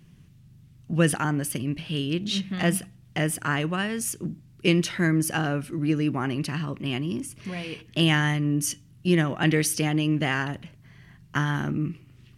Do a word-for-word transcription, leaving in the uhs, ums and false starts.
was on the same page mm-hmm. as as I was in terms of really wanting to help nannies. Right. And, you know, understanding that um,